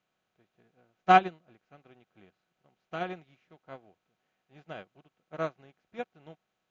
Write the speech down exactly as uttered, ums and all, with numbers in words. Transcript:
То есть э, Сталин Александра Николесова, Сталин еще кого-то. Не знаю, будут разные эксперты, но